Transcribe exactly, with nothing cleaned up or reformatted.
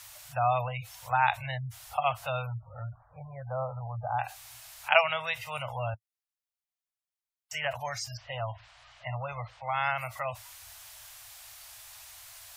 Dolly, Lightning, Paco, or any of the other ones. I, I don't know which one it was. See that horse's tail, and we were flying across